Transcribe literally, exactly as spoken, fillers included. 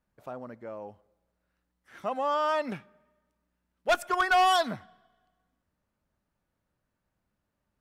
if I want to go, come on, what's going on?